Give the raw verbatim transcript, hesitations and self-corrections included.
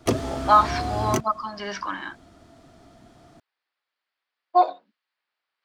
あ、そんな感じですかね。お。